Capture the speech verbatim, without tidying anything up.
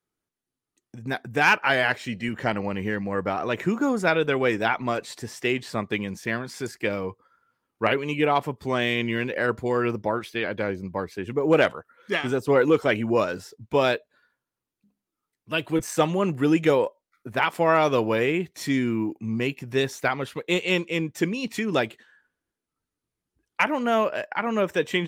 That I actually do kind of want to hear more about. Like, who goes out of their way that much to stage something in San Francisco right when you get off a plane, you're in the airport or the BART station. I doubt he's in the BART station, but whatever. Yeah. Because that's where it looked like he was. But, like, would someone really go that far out of the way to make this that much more? And, and, and to me, too, like, I don't know. I don't know if that changed